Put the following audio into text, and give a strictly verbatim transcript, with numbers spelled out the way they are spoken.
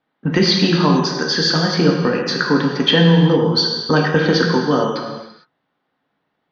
This view holds that society operates according to general laws, like the physical world.